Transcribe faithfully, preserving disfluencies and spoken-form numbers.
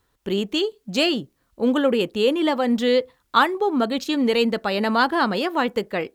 பிரீத்தி, ஜெய், உங்களுடைய தேனிலவன்று அன்பும் மகிழ்ச்சியும் நிறைந்த பயணமாக அமைய வாழ்த்துகள்.